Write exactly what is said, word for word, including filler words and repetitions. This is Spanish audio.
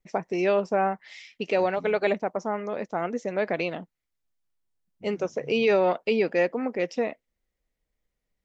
fastidiosa y qué bueno que lo que le está pasando, estaban diciendo de Karina. Entonces, y yo, y yo quedé como que, che,